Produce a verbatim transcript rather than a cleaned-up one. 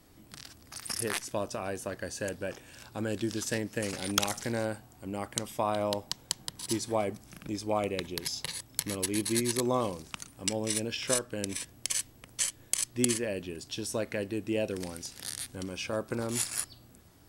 hit spots of eyes like I said, but I'm going to do the same thing. I'm not going to I'm not going to file these wide these wide edges. I'm going to leave these alone. I'm only going to sharpen these edges just like I did the other ones. And I'm going to sharpen them